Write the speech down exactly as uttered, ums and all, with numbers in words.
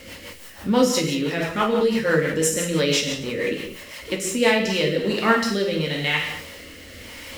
Most of you have probably heard of the simulation theory. It's the idea that we aren't living in a nat-